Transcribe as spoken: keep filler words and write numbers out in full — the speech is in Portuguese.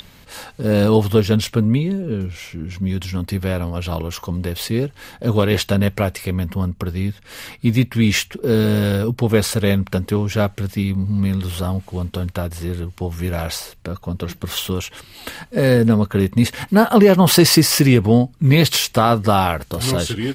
Uh, houve dois anos de pandemia, os, os miúdos não tiveram as aulas como deve ser, agora este ano é praticamente um ano perdido, e dito isto, uh, o povo é sereno, portanto eu já perdi uma ilusão que o António está a dizer, o povo virar-se para, contra os professores, uh, não acredito nisso. Não, aliás, não sei se isso seria bom neste estado da arte, ou não seja, seria.